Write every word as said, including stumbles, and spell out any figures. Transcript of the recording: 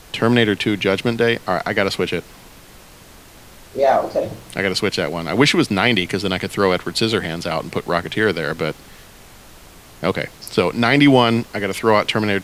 Terminator two Judgment Day. All right, I got to switch it. Yeah, okay. I got to switch that one. I wish it was ninety, because then I could throw Edward Scissorhands out and put Rocketeer there, but... Okay, so ninety-one, I got to throw out Terminator